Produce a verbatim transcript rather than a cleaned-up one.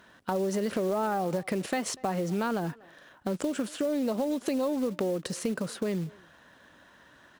I was a little riled, I confess, by his manner, and thought of throwing the whole thing overboard to sink or swim.